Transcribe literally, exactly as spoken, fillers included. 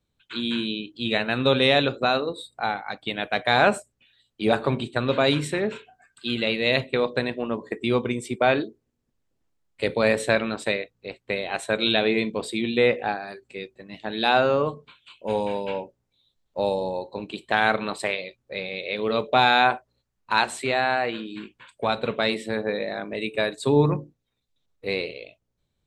y, y ganándole a los dados a, a quien atacás y vas conquistando países y la idea es que vos tenés un objetivo principal que puede ser, no sé, este, hacerle la vida imposible al que tenés al lado o, o conquistar, no sé, eh, Europa, Asia y cuatro países de América del Sur. eh,